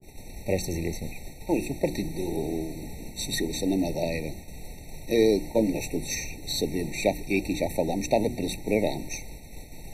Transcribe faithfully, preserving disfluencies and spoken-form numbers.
para estas eleições? Pois, o Partido Socialista na Madeira, como nós todos sabemos, já, e aqui já falámos, estava preso por Arames.